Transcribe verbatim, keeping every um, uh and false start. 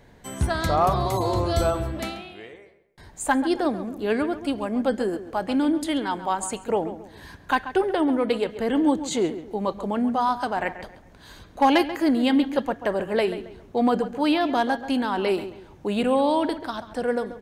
சங்கீதம் எழுபத்தி ஒன்பது பதினொன்றில் நாம் வாசிக்கிறோம், கட்டுண்டவனுடைய பெருமூச்சு உமக்கு முன்பாக வரட்டும், கொலைக்கு நியமிக்கப்பட்டவர்களை உமது புய பலத்தினாலே உயிரோடு காத்தருளும்.